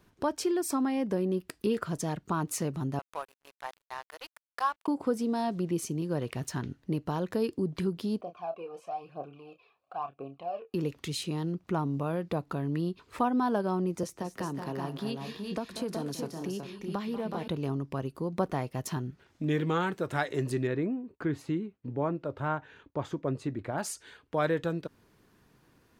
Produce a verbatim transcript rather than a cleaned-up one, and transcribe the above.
पछिल्लो समय दैनिक एक हजार पाँच सय भन्दा बढी नेपाली नागरिक कापको खोजीमा विदेशिनी गरेका छन्। नेपालकै उद्योगी तथा व्यवसायीहरूले कार्पेन्टर, इलेक्ट्रिसियन, प्लम्बर, डकर्मी, फर्मा लगाउने जस्ता कामका लागि दक्ष जनशक्ति बाहिरबाट ल्याउनु परेको बताएका छन्। निर्माण तथा इन्जिनियरिङ, कृषि, वन तथा पशुपन्छी विकास, पर्यटन